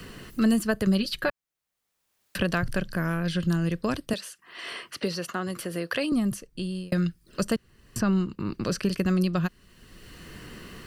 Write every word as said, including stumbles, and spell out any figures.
Мене звати Марічка, редакторка журналу Reporters, співзасновниця The Ukrainians. І останнім часом, оскільки на мені багато